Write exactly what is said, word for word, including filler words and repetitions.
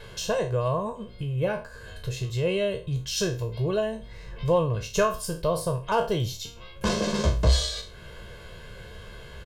Czego i jak to się dzieje i czy w ogóle wolnościowcy to są ateiści?